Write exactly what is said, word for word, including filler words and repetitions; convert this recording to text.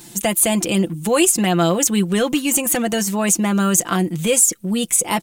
that sent in voice memos. We will be using some of those voice memos on this week's episode.